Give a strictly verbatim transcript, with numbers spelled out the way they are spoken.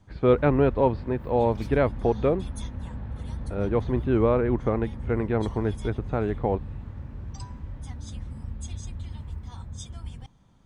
För ännu ett avsnitt av Grävpodden. Jag som intervjuar är ordförande för en grävande journalist, heter Terje Karl.